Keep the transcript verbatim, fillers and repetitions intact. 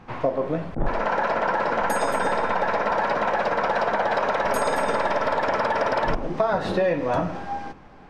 Probably. The power steering wheel